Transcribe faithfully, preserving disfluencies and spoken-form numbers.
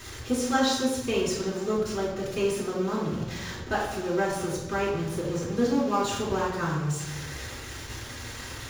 His fleshless face would have looked like the face of a mummy, but for the restless brightness of his little watchful black eyes.